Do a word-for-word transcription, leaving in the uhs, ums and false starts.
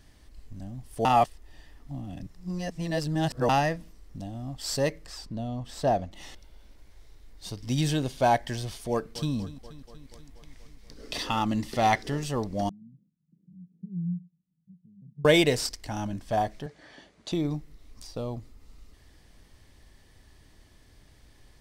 No. Four. One. Five. No. Six. No. Seven. So these are the factors of fourteen. Common factors are one. Greatest common factor, two. So